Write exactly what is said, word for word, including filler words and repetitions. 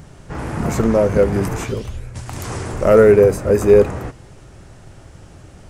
I should not have used the shield. Ah, there it is. I see it.